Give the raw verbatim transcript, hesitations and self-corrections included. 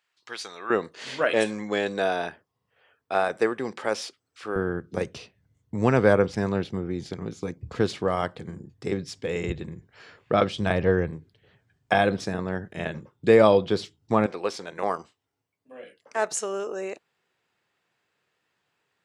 person in the room. Right. And when uh, uh, they were doing press for like one of Adam Sandler's movies, and it was like Chris Rock and David Spade and Rob Schneider and Adam Sandler, and they all just wanted to listen to Norm. Right. Absolutely.